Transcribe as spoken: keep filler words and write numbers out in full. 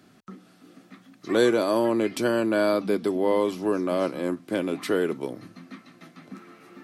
Later on, it turned out that the walls were not impenetrable.